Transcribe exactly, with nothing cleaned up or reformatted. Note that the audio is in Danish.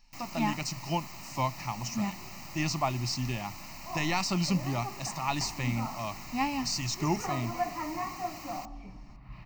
der ja. ligger til grund for Counter-Strike. Ja. Det jeg så bare lige vil sige, det er, da jeg så ligesom bliver Astralis-fan og ja, ja. C S G O-fan,